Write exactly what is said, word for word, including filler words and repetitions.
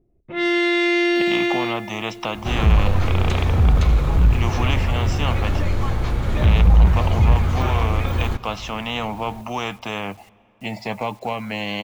et qu'on a des c'est-à-dire euh, le volet financier en fait. Et on va, on va beau euh, être passionné, on va beau être, euh, je ne sais pas quoi, mais